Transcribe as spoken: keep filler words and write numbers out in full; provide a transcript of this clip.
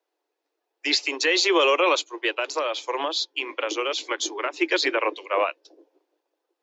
Distingeix i valora les propietats de les formes impressores flexogràfiques i de rotogravat.